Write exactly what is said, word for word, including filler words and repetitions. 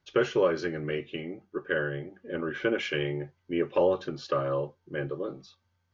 specializing in making, repairing, and refinishing Neapolitan-style mandolins.